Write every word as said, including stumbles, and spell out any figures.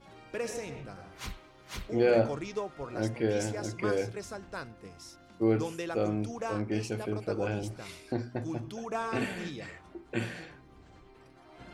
presenta un yeah. recorrido por las okay, noticias okay. más resaltantes, Gut, donde la dann, cultura dann es la protagonista. Cultura Mía.